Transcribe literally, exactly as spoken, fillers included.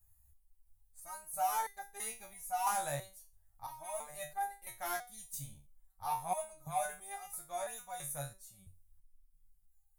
संसार कतेक विशाल अछि आ हम एखन एकाकी छी आ हम घर में असगरे बैसल छी।